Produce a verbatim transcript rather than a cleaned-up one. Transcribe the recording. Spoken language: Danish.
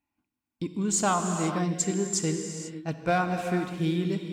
I udsagnet ligger en tillid til, at børn er født hele